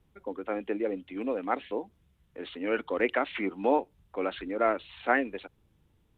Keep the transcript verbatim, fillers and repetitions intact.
concretamente el día veintiuno de marzo, el señor Erkoreka firmó con la señora Sáenz de